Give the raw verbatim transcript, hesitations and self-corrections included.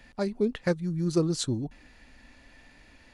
I won't have you use a lasso.